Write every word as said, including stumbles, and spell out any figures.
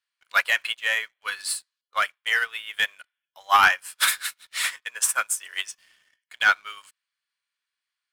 like M P J was like barely even alive in the Sun series, could not move.